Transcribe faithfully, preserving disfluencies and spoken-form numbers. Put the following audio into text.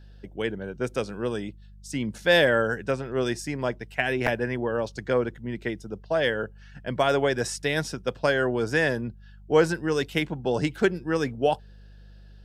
like, wait a minute, this doesn't really seem fair. It doesn't really seem like the caddy had anywhere else to go to communicate to the player. And by the way, the stance that the player was in wasn't really capable. He couldn't really walk